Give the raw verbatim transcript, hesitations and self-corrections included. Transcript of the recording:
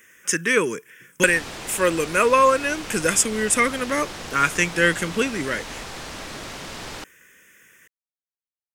to deal with. But it, for LaMelo and them, because that's what we were talking about, I think they're completely right.